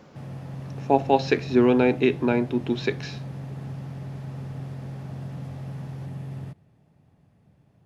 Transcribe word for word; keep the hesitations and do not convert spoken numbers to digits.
four four six zero nine eight nine two two six.